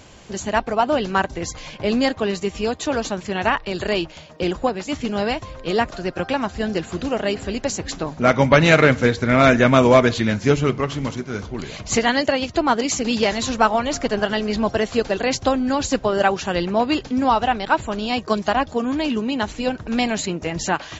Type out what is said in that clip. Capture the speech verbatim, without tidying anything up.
será aprobado el martes. El miércoles dieciocho lo sancionará el rey. El jueves diecinueve, el acto de proclamación del futuro rey Felipe sexto. La compañía Renfe estrenará el llamado AVE silencioso el próximo siete de julio. Será en el trayecto Madrid-Sevilla. En esos vagones, que tendrán el mismo precio que el resto, no se podrá usar el móvil, no habrá megafonía y contará con una iluminación menos intensa.